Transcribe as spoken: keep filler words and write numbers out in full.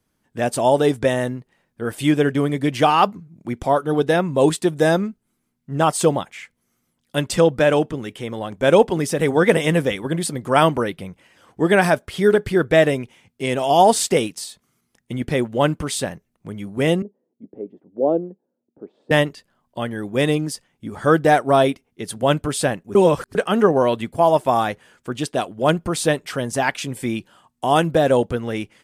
That's all they've been. There are a few that are doing a good job. We partner with them. Most of them, not so much. Until Bet Openly came along. Bet Openly said, hey, we're going to innovate. We're going to do something groundbreaking. We're going to have peer-to-peer betting in all states, and you pay one percent. When you win, you pay just one percent on your winnings. You heard that right. It's one percent. With the Underworld, you qualify for just that one percent transaction fee on Bet Openly.